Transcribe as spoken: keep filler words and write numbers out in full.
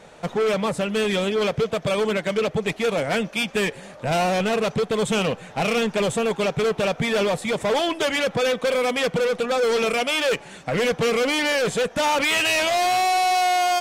La juega más al medio, digo, la pelota para Gómez, la cambió la punta izquierda, gran quite, la ganar la pelota Lozano, arranca Lozano con la pelota, la pide al vacío, Fagundes, viene para él, corre Ramírez por el otro lado, gol de Ramírez, ahí viene por Ramírez, está, viene, gol.